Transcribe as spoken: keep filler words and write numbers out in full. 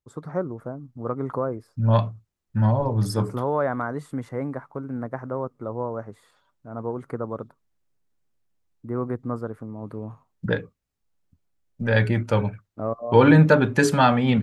وصوته حلو فاهم وراجل كويس. ما ما هو اصل بالظبط. هو يعني معلش مش هينجح كل النجاح دوت لو هو وحش. انا بقول كده برضه. دي وجهة نظري في الموضوع. ده ده اكيد طبعا. اه. بقول لي انت بتسمع مين؟